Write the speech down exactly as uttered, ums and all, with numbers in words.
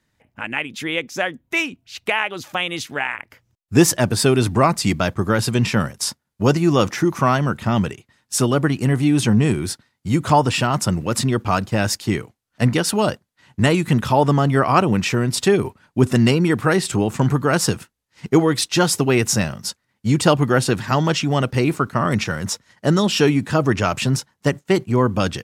On ninety-three X R T, Chicago's finest rock. This episode is brought to you by Progressive Insurance. Whether you love true crime or comedy, celebrity interviews or news, you call the shots on what's in your podcast queue. And guess what? Now you can call them on your auto insurance too with the Name Your Price tool from Progressive. It works just the way it sounds. You tell Progressive how much you want to pay for car insurance, and they'll show you coverage options that fit your budget.